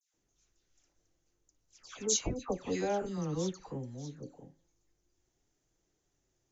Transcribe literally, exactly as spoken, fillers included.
включи популярную русскую музыку